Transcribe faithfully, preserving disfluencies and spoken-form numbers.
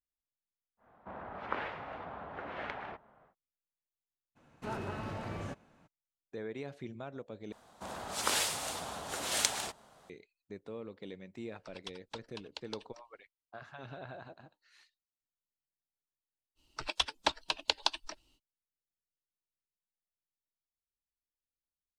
Deberías filmarlo para que le... de todo lo que le mentías para que después te, te lo cobre.